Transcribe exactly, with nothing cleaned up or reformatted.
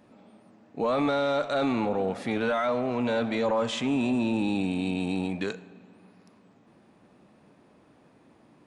وما أمر فرعون برشيد